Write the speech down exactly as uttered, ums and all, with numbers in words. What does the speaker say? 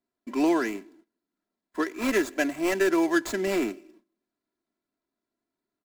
glory, for it has been handed over to me.